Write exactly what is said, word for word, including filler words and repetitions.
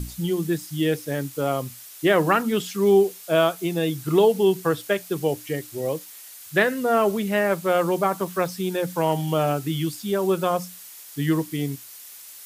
new this year, and um, yeah, run you through uh, in a global perspective of Jack World. Then uh, we have uh, Roberto Frassine from uh, the U C L with us, the European